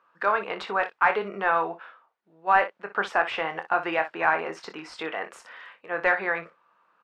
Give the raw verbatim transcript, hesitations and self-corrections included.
going into it, I didn't know what the perception of the F B I is to these students. You know, they're hearing